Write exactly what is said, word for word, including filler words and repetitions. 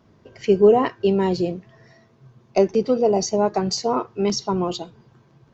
Figura "Imagine", el títol de la seva cançó més famosa.